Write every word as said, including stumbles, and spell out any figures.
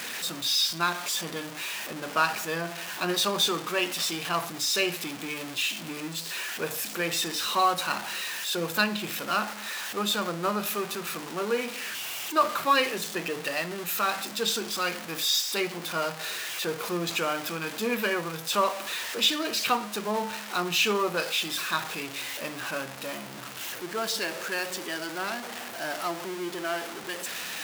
Some snacks hidden in the back there, and it's also great to see health and safety being used with Grace's hard hat. So thank you for that. We also have another photo from Lily. Not quite as big a den. In fact, it just looks like they've stapled her to a clothes dryer and thrown a duvet over the top, but she looks comfortable. I'm sure that she's happy in her den. We're going to say a prayer together now. Uh, I'll be reading out the bit.